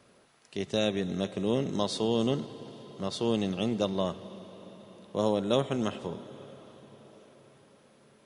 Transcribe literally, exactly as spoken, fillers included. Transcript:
كتاب مكنون مصون مصون عند الله وهو اللوح المحفوظ.